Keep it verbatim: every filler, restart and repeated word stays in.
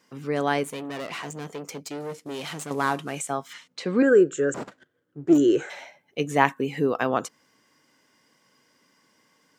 realizing that it has nothing to do with me has allowed myself to really just be exactly who I want to be.